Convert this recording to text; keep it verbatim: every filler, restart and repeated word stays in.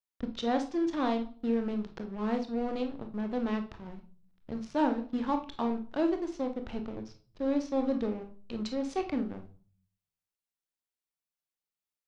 But just in time he remembered the wise warning of Mother Magpie, and so he hopped on over the silver pebbles, through a silver door, into a second room.